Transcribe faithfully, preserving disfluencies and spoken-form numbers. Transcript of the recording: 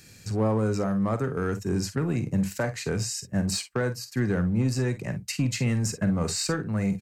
as well as our Mother Earth, is really infectious and spreads through their music and teachings, and most certainly